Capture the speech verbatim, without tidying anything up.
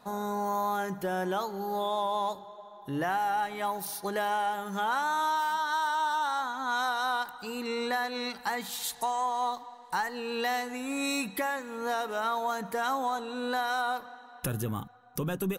تلظى لا يصلاها إلا الأشقى الذي كذب وتولى। तर्जमा, तो मैं तुम्हें